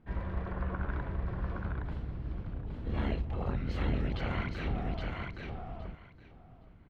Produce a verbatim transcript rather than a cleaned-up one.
Life forms under attack, under attack.